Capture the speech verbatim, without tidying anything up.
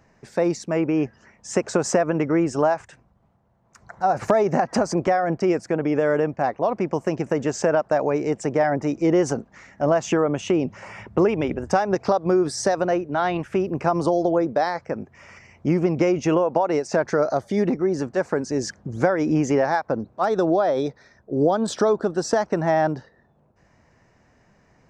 face maybe six or seven degrees left. I'm afraid that doesn't guarantee it's going to be there at impact. A lot of people think if they just set up that way, it's a guarantee. It isn't, unless you're a machine. Believe me, by the time the club moves seven, eight, nine feet and comes all the way back and you've engaged your lower body, et cetera, a few degrees of difference is very easy to happen. By the way, one stroke of the second hand